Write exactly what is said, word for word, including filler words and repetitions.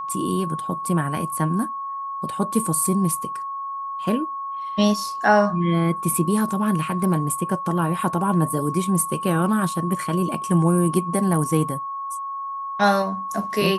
بتحطي ايه؟ بتحطي معلقه سمنه، بتحطي فصين مستكه. حلو. ماشي. اه. آه، تسيبيها طبعا لحد ما المستكه تطلع ريحه. طبعا ما تزوديش مستكه يا رنا عشان بتخلي الاكل مر جدا لو زادت. اه. اوكي.